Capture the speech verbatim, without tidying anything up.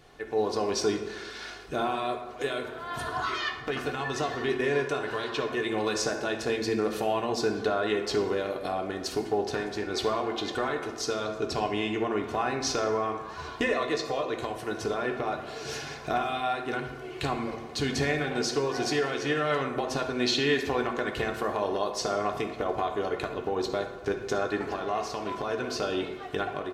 Paul has obviously uh, you know, beefed the numbers up a bit there. They've done a great job getting all their Saturday teams into the finals, and uh, yeah, two of our uh, men's football teams in as well, which is great. It's uh, the time of year you want to be playing. So um, yeah, I guess quietly confident today, but uh, you know, come two ten and the scores are zero zero, and what's happened this year is probably not going to count for a whole lot. So, and I think Bell Park got a couple of boys back that uh, didn't play last time we played them. So you know, I'd